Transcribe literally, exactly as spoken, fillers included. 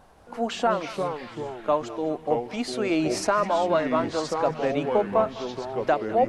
šansu, kao što opisuje i sama ova evanđelska perikopa, da